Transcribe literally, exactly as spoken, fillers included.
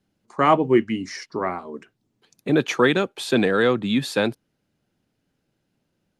Probably be Stroud. In a trade-up scenario, do you sense